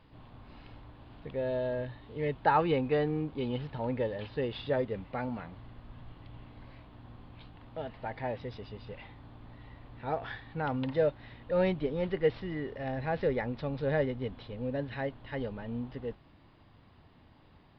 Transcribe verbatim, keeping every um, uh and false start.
这个因为导演跟演员是同一个人，所以需要一点帮忙。呃，打开了，谢谢谢谢。好，那我们就用一点，因为这个是呃它是有洋葱，所以它有一点甜味，但是它它有蛮这个。